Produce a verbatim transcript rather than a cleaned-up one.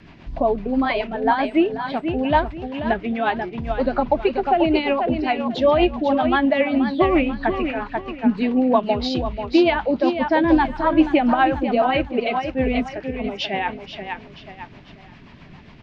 kwa huduma ya malazi, chakula na vinywaji. Utakapofika Salinero utaenjoy kuona mandhari nzuri katika katika mji huu wa Moshi. Pia utakutana na service ambayo hujawahi ku experience katika maisha yako.